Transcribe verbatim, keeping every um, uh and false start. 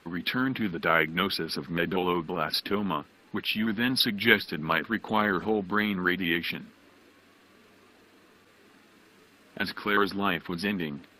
return to the diagnosis of medulloblastoma, which you then suggested might require whole brain radiation. As Claire's life was ending,